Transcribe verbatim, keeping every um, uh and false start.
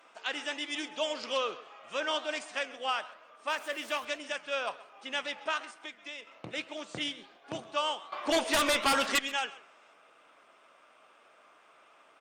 à des individus dangereux venant de l'extrême droite, face à des organisateurs qui n'avaient pas respecté les consignes pourtant confirmées par le tribunal.